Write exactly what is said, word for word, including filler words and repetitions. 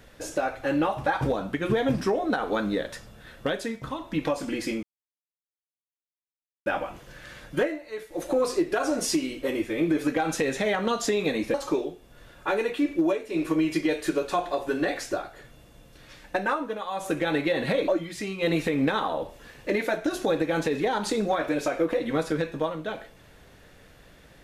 stuck and not that one, because we haven't drawn that one yet, right? So you can't be possibly seeing that one. Then if, of course, it doesn't see anything, if the gun says, hey, I'm not seeing anything, that's cool. I'm going to keep waiting for me to get to the top of the next duck. And now I'm going to ask the gun again, hey, are you seeing anything now? And if at this point the gun says, yeah, I'm seeing white, then it's like, okay, you must have hit the bottom duck.